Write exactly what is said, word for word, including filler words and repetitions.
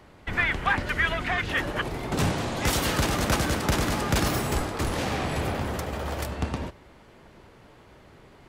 West of your location!